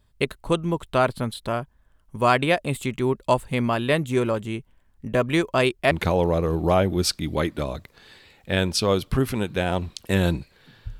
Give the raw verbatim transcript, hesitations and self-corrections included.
ਇੱਕ ਖੁਦਮੁਖਤਾਰ ਸੰਸਥਾ, Wadia institute of Himalayan ਜਿਓਲੌਜੀ W I M Colorado Rye Whiskey White Dog. And so I was proofing it down, and